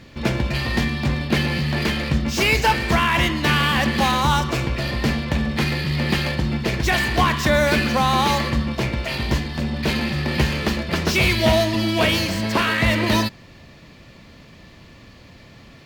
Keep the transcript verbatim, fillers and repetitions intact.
She's a Friday night walk. Just watch her crawl. She won't waste time.